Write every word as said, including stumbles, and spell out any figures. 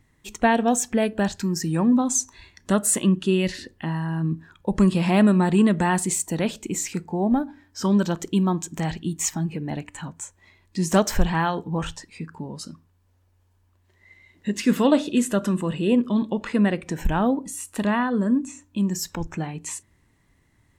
Zichtbaar was, blijkbaar toen ze jong was, dat ze een keer um, op een geheime marinebasis terecht is gekomen, zonder dat iemand daar iets van gemerkt had. Dus dat verhaal wordt gekozen. Het gevolg is dat een voorheen onopgemerkte vrouw stralend in de spotlights